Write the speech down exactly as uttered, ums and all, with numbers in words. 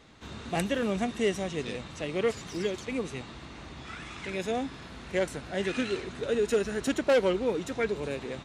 만들어 놓은 상태에서 하셔야 돼요. 네. 자, 이거를 올려 당겨보세요. 당겨서 대각선. 아니죠. 그, 그, 저, 저, 저쪽 발 걸고 이쪽 발도 걸어야 돼요.